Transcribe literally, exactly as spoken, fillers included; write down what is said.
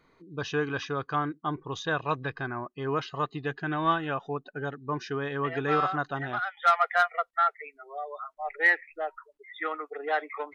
بە شێوەیەک لە شێوەکان ئەم پرۆسەیە ڕەت دەکەنەوە ئێوەش ڕەتی دەکەنەوە یاخۆت ئەگەر بەم شێوەیە ئێوە گلەی و ڕەخنەتان هەیە ئەنجامەکان ڕەت ناکەینەوە و ئەمە ڕێز لە کۆمیسیۆن و بڕیاری کۆمیسیۆن